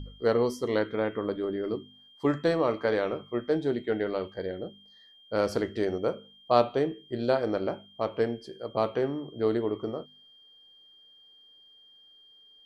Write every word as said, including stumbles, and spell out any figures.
Warehouse related ആയിട്ടുള്ള ജോലികളും full time ആൾക്കാരെയാണ് full time ജോലിക്ക് വേണ്ടിയുള്ള ആൾക്കാരെയാണ് സെലക്ട് ചെയ്യുന്നത്. പാർട്ട് ടൈം ഇല്ല എന്നല്ല, പാർട്ട് ടൈം പാർട്ട് ടൈം ജോലി കൊടുക്കുന്ന